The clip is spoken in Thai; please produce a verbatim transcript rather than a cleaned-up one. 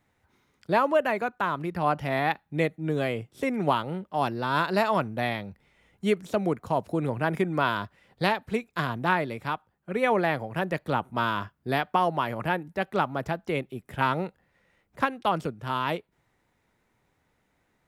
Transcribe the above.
แล้วเมื่อใดก็ตามที่ท้อแท้เหน็ดเหนื่อยสิ้นหวังอ่อนล้าและอ่อนแรงหยิบสมุดขอบคุณของท่านขึ้นมาและพลิกอ่านได้เลยครับเรี่ยวแรงของท่านจะกลับมาและเป้าหมายของท่านจะกลับมาชัดเจนอีกครั้งขั้นตอนสุดท้าย